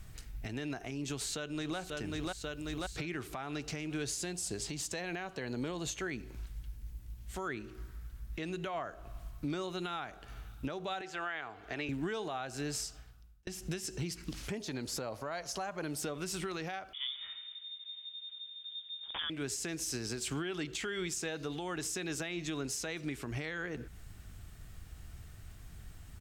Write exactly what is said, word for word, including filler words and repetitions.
And then the angel suddenly left suddenly him. Left, suddenly left. Peter finally came to his senses. He's standing out there in the middle of the street, free, in the dark, middle of the night. Nobody's around. And he realizes, this, this, he's pinching himself, right? Slapping himself. This is really happening. To his senses. It's really true, he said. The Lord has sent his angel and saved me from Herod.